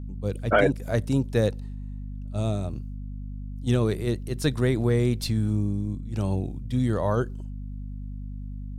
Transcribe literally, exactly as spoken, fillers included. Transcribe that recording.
But I right. think I think that um, you know it, it's a great way to you know do your art.